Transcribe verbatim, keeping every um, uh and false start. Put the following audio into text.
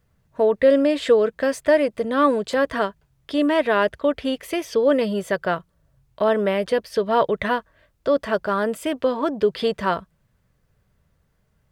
Hotel में शोर का स्तर इतना ऊंचा था कि मैं रात को ठीक से सो नहीं सका और मैं जब सुबह उठा तो थकान से बहुत दुखी था।